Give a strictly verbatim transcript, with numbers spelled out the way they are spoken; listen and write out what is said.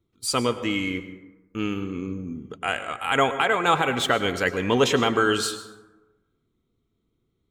some of the, mm, I, I don't, I don't know how to describe them exactly. Militia members